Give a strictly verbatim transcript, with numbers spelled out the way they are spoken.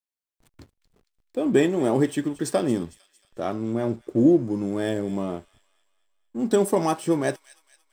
Também não é um retículo cristalino, tá? Não é um cubo, não é uma... Não tem um formato geométrico